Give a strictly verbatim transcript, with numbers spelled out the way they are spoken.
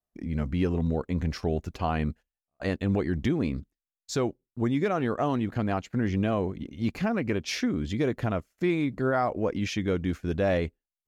you know, be a little more in control of the time and, and what you're doing. So when you get on your own, you become the entrepreneurs, you know, you, you kind of get to choose. You got to kind of figure out what you should go do for the day.